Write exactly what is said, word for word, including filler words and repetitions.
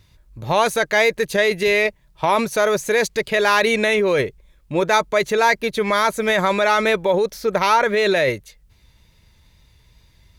भऽ सकैत छै जे हम सर्वश्रेष्ठ खेलाड़ी नहि होइ, मुदा पछिला किछु मासमे हमरामे बहुत सुधार भेल अछि।